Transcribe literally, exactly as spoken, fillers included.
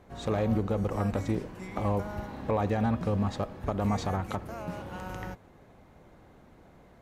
selain juga berorientasi uh, pelayanan ke masa, pada masyarakat.